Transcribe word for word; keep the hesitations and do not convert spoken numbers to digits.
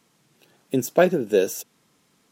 In spite of this,